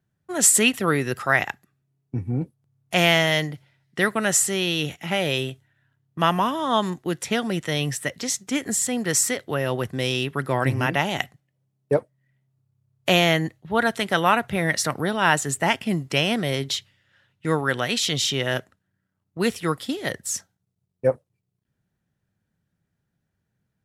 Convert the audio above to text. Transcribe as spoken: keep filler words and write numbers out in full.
going to see through the crap. Mm-hmm. And they're going to see, hey, my mom would tell me things that just didn't seem to sit well with me regarding mm-hmm. my dad. Yep. And what I think a lot of parents don't realize is that can damage your relationship with your kids. Yep.